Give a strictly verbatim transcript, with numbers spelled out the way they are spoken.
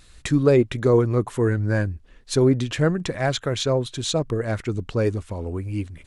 Too late to go and look for him then, so we determined to ask ourselves to supper after the play the following evening.